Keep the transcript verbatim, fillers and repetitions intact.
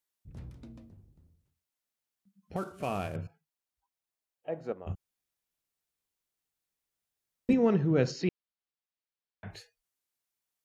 Part five. Eczema. Anyone who has seen